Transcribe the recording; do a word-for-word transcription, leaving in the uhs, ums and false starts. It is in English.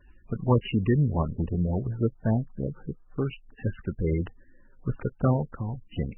But what she didn't want me to know was the fact of her first escapade with the fellow called Jimmy.